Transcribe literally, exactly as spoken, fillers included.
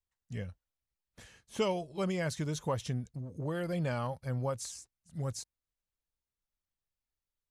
Yeah. So let me ask you this question: where are they now, and what's what's